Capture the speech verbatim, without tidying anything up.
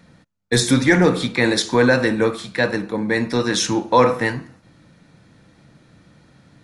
Estudió lógica en la Escuela de Lógica del convento de su orden.